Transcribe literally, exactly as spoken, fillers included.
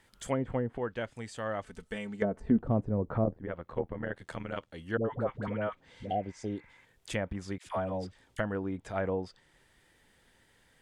twenty twenty-four definitely started off with a bang. We got two Continental Cups. We have a Copa America coming up, a Euro Cup coming up, obviously Champions League finals, Premier League titles.